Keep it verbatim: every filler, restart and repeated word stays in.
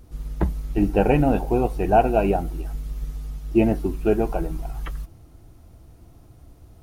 El terreno de juego se larga y amplia, tiene subsuelo calentado.